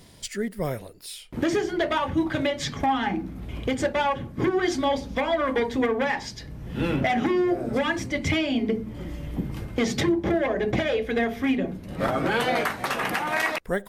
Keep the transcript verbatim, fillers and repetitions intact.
Street violence. This isn't about who commits crime. It's about who is most vulnerable to arrest. Mm. And who, once detained, is too poor to pay for their freedom. Amen.